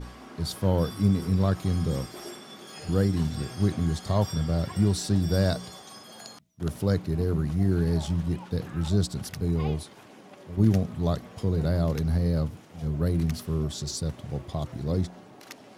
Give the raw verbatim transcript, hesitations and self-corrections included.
as far in, in like in the ratings that Whitney was talking about, you'll see that reflected every year as you get that resistance bills. We won't like pull it out and have, you know, ratings for susceptible population.